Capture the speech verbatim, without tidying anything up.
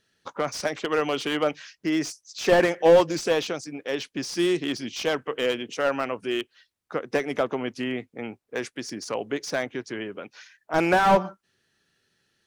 Thank you very much, Ivan. He's chairing all the sessions in H P C. He's the, chair, uh, the chairman of the technical committee in H P C. So big thank you to Ivan. And now